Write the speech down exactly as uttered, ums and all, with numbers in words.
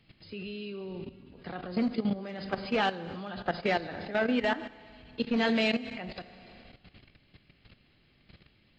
sigui, que representi un moment especial, molt especial de la seva vida, i finalment que ens